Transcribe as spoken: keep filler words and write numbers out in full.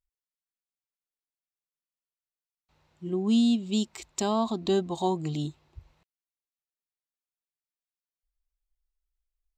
Louis-Victor de Broglie.